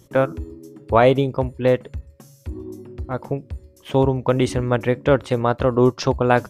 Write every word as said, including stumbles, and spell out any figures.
Wiring complete, આખું showroom કન્ડિશનમાં tractor છે. માત્ર દોઢસો કલાક